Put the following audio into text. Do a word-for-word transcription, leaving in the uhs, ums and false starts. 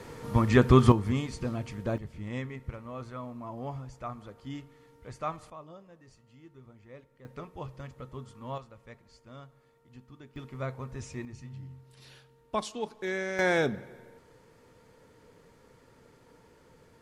Bom dia a todos os ouvintes da Natividade F M. Para nós é uma honra estarmos aqui, para estarmos falando, né, desse dia do Evangelho, que é tão importante para todos nós, da fé cristã, e de tudo aquilo que vai acontecer nesse dia. Pastor, é...